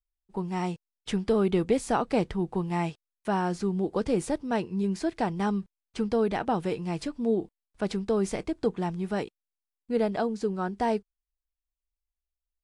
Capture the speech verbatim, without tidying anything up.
của ngài. Chúng tôi đều biết rõ kẻ thù của ngài, và dù mụ có thể rất mạnh nhưng suốt cả năm, chúng tôi đã bảo vệ ngài trước mụ, và chúng tôi sẽ tiếp tục làm như vậy. Người đàn ông dùng ngón tay